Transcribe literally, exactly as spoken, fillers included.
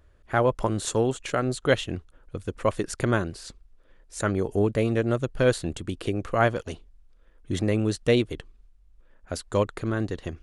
How upon Saul's transgression of the prophet's commands, Samuel ordained another person to be king privately, whose name was David, as God commanded him.